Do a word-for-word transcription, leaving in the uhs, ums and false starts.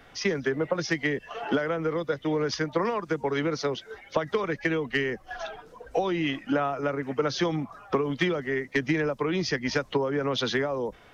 Siente, me parece que la gran derrota estuvo en el centro norte por diversos factores. Creo que hoy la, la recuperación productiva que, que tiene la provincia quizás todavía no haya llegado